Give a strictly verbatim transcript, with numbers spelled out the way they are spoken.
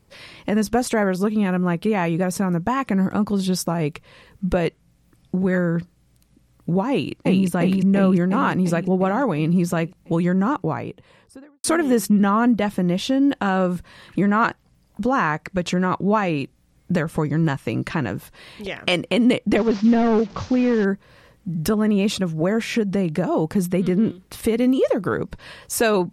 And this bus driver is looking at him like, yeah, you got to sit on the back. And her uncle's just like, but we're white. And he's like, no, you're not. And he's like, well, what are we? And he's like, well, you're not white. So there was sort of this non-definition of you're not black, but you're not white, therefore you're nothing kind of. Yeah. And, and there was no clear delineation of where should they go because they mm-hmm. didn't fit in either group. So